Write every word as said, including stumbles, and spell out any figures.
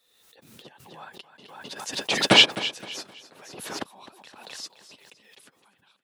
Im Januar ging die Umsätze der typische Beschäftigung, weil die Verbraucher gerade so viel Geld für Weihnachten